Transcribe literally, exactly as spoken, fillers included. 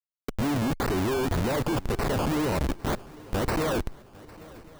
We reach the world's largest successful audience. That's right.